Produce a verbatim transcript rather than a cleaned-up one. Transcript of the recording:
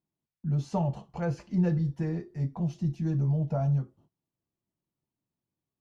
Le centre, presque inhabité, est constitué de montagnes.